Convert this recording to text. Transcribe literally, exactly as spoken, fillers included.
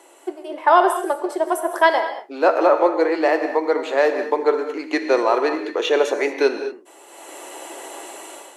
دي الحواء بس ما تكونش نفسها اتخنق. لا لا بنجر ايه اللي عادي؟ البنجر مش عادي، البنجر ده تقيل جدا، العربيه دي بتبقى شايله سبعين طن.